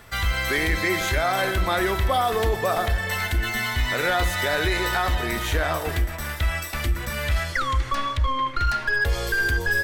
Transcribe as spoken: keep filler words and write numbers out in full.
Ты печаль мою палуба, раскали о причал.